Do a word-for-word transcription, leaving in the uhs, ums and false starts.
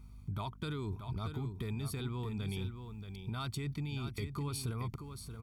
doctor నాకు tennis elbow ఉందని నా చేతిని ఎక్కువ శ్రమ